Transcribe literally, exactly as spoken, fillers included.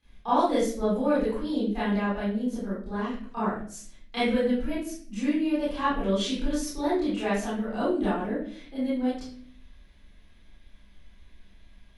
All this Blauvor the queen found out by means of her black arts, and when the prince drew near the capital she put a splendid dress on her own daughter, and then went